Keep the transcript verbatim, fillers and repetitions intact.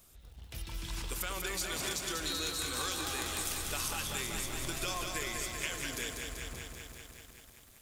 The foundation of this journey lives in the early days, the hot days, the dog days, every day.